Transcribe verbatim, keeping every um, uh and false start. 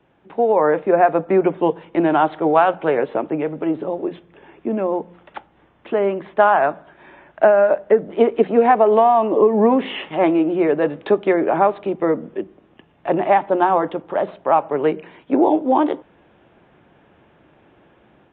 poor. If you have a beautiful, in an Oscar Wilde play or something, everybody's always, you know, playing style. Uh, if you have a long ruche hanging here that it took your housekeeper an half an hour to press properly, you won't want it.